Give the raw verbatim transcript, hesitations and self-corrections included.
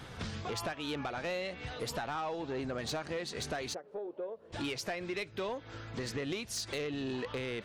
Está Guillem Balaguer, está Arau leyendo mensajes, está Isaac Fouto y está en directo desde Leeds el eh,